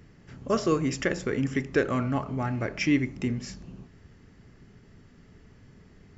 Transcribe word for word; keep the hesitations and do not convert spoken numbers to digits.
Also, his threats were inflicted on not one but three victims.